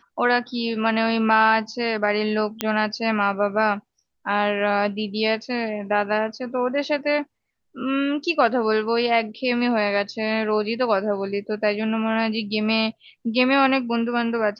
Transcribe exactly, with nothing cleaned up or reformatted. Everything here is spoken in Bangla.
ওরা কি মানে ওই মা আছে, বাড়ির লোকজন আছে, মা বাবা আর আহ, দিদি আছে, দাদা আছে, তো ওদের সাথে উম কি কথা বলবো, ওই একঘেয়েমি হয়ে গেছে। রোজই তো কথা বলি, তো তাই জন্য মনে হয় যে গেমে গেমে অনেক বন্ধু বান্ধব আছে।